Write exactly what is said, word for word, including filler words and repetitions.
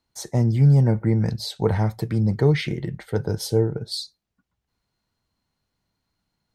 and union agreements would have to be negotiated for the service.